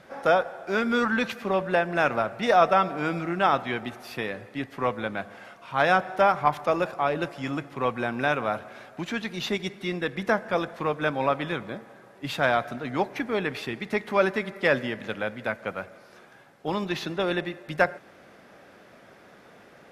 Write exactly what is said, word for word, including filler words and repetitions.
Da ömürlük problemler var. Bir adam ömrünü adıyor bir şeye, bir probleme. Hayatta haftalık, aylık, yıllık problemler var. Bu çocuk işe gittiğinde bir dakikalık problem olabilir mi? İş hayatında yok ki böyle bir şey. Bir tek tuvalete git gel diyebilirler bir dakikada. Onun dışında öyle bir, bir dakika